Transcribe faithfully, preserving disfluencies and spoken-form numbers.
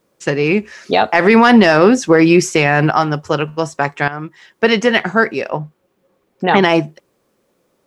city. Yep. Everyone knows where you stand on the political spectrum, but it didn't hurt you. No. And I